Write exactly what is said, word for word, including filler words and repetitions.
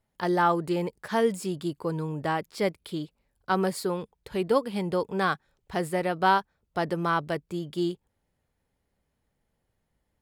ꯑꯂꯥꯎꯗꯤꯟ ꯈꯜꯖꯤꯒꯤ ꯀꯣꯅꯨꯡꯗ ꯆꯠꯈꯤ ꯑꯃꯁꯨꯡ ꯊꯣꯏꯗꯣꯛ ꯍꯦꯟꯗꯣꯛꯅ ꯐꯖꯔꯕ ꯄꯗꯃꯥꯕꯇꯤꯒꯤ